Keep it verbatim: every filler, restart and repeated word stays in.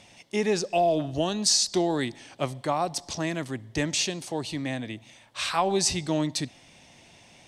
It is all one story of God's plan of redemption for humanity. How is he going to